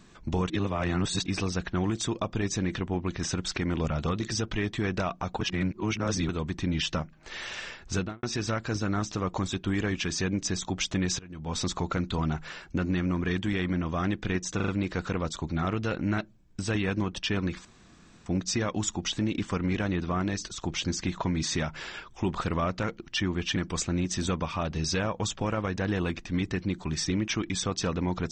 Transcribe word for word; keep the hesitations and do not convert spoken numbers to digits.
Bor Ilvajanus izlazak na ulicu, a predsjednik Republike Srpske Milorad Dodik zaprijetio je da, ako će už naziv dobiti ništa. Za danas je zakazan nastavak konstituirajuće sjednice Skupštine Srednjobosanskog kantona. Na dnevnom redu je imenovanje predstavnika hrvatskog naroda na, za jednu od čelnih funkcija u Skupštini i formiranje dvanaest skupštinskih komisija. Klub Hrvata, čiju većine poslanici iz oba ha de zea, osporava i dalje legitimitet Nikoli Simiću i socijaldemokratske